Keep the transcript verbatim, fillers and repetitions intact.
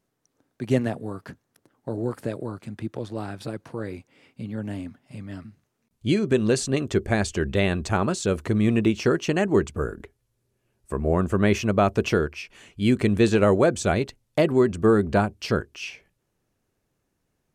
Begin that work, or work that work in people's lives, I pray in your name. Amen. You've been listening to Pastor Dan Thomas of Community Church in Edwardsburg. For more information about the church, you can visit our website, edwardsburg dot church.